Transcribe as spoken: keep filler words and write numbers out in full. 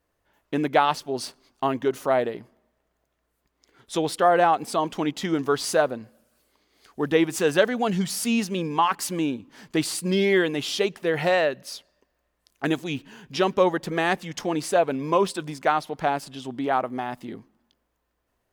in the Gospels on Good Friday. So we'll start out in Psalm twenty-two and verse seven, where David says, "Everyone who sees me mocks me. They sneer and they shake their heads." And if we jump over to Matthew twenty-seven, most of these gospel passages will be out of Matthew.